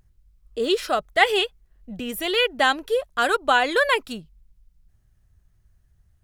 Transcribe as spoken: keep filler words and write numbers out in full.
এই সপ্তাহে ডিজেলের দাম কি আরও বাড়ল নাকি?